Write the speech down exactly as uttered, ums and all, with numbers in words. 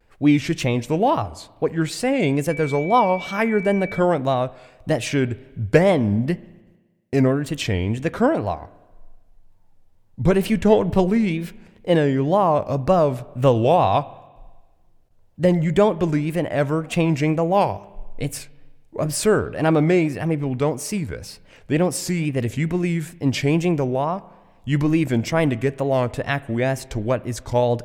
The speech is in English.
we should change the laws. What you're saying is that there's a law higher than the current law that should bend in order to change the current law. But if you don't believe in a law above the law, then you don't believe in ever changing the law. It's absurd. And I'm amazed how many people don't see this. They don't see that if you believe in changing the law, you believe in trying to get the law to acquiesce to what is called